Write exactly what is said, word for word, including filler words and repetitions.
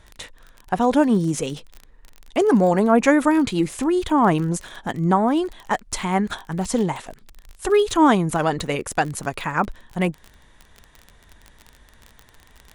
I felt uneasy. In the morning I drove round to you three times, at nine, at ten, and at eleven. Three times I went to the expense of a cab, and I